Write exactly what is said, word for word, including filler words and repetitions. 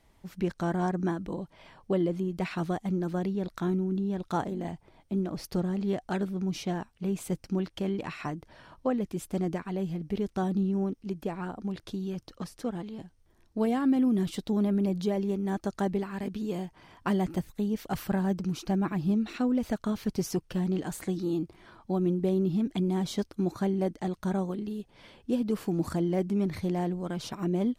بقرار مابو، والذي دحض النظرية القانونية القائلة أن أستراليا أرض مشاع ليست ملكا لأحد، والتي استند عليها البريطانيون لادعاء ملكية أستراليا. ويعمل ناشطون من الجالية الناطقة بالعربية على تثقيف أفراد مجتمعهم حول ثقافة السكان الأصليين، ومن بينهم الناشط مخلد القرغلي. يهدف مخلد من خلال ورش عمل